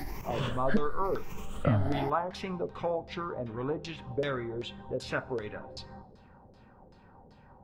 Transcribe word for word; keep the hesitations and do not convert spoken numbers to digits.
of Mother Earth and relaxing the culture and religious barriers that separate us.